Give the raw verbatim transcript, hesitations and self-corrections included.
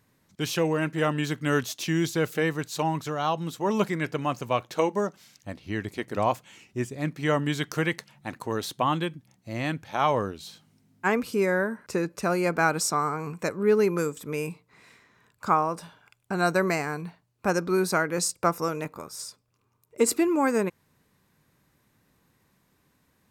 The show where N P R music nerds choose their favorite songs or albums. We're looking at the month of October, and here to kick it off is N P R music critic and correspondent Ann Powers. I'm here to tell you about a song that really moved me called Another Man by the blues artist Buffalo Nichols. It's been more than